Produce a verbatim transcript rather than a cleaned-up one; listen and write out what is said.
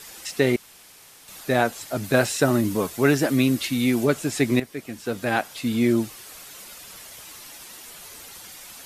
state that's a best-selling book? What does that mean to you? What's the significance of that to you?